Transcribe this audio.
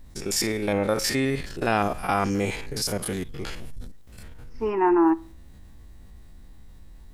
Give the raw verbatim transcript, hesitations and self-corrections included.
Sí, la verdad sí la amé esa película. Sí, no, no.